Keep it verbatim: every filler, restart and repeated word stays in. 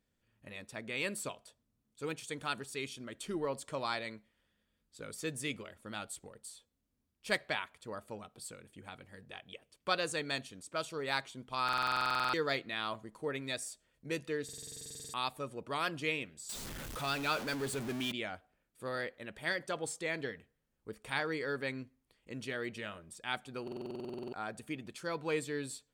an anti-gay insult. So interesting conversation, my two worlds colliding. So Sid Ziegler from Outsports. Check back to our full episode if you haven't heard that yet. But as I mentioned, special reaction pod here right now, recording this mid-Thursday off of LeBron James calling out members of the media for an apparent double standard with Kyrie Irving and Jerry Jones after the uh, defeated the Trailblazers